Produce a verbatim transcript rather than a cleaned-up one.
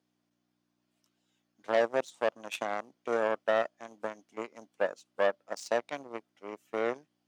Drivers for Nissan, Toyota, and Bentley impressed, but a second victory failed